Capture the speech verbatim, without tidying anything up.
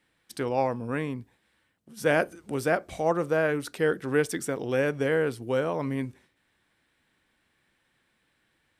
still are a Marine. Was that, was that part of those characteristics that led there as well? I mean,